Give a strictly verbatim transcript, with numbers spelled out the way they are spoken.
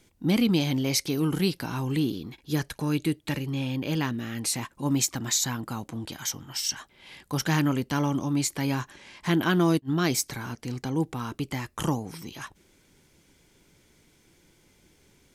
Merimiehen leski Ulrika Aulin jatkoi tyttärineen elämäänsä omistamassaan kaupunkiasunnossa. Koska hän oli talon omistaja, hän anoi maistraatilta lupaa pitää krouvia.